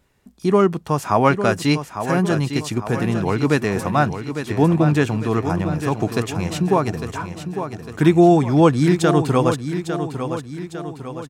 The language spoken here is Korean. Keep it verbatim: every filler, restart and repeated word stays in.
일월부터 사월까지 사연자님께 지급해드린 월급에 대해서만 기본 공제 정도를 반영해서 국세청에 신고하게 됩니다. 그리고 유월 이일자로 들어가